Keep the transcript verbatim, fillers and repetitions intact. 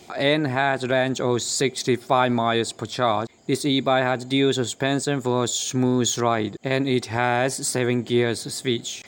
and has a range of sixty-five miles per charge. This e-bike has dual suspension for a smooth ride, and it has seven gears switch.